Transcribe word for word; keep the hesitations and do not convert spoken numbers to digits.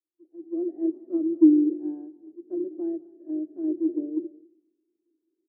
as well as from the uh, from the fire, uh, fire brigade.